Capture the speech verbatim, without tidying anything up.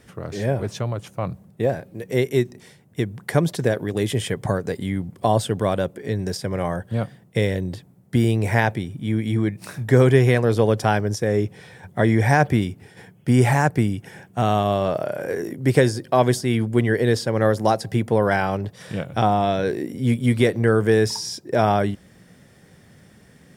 for us. Yeah. It's so much fun. Yeah. It, it it comes to that relationship part that you also brought up in the seminar. Yeah. And being happy. You you would go to handlers all the time and say, "Are you happy? Be happy." Uh, because obviously when you're in a seminar, there's lots of people around. Yeah. Uh, you, you get nervous. Uh,